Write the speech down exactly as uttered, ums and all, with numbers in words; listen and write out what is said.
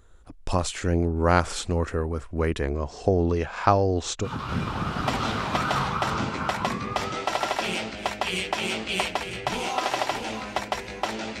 a posturing wrath snorter with waiting, a holy howl sto-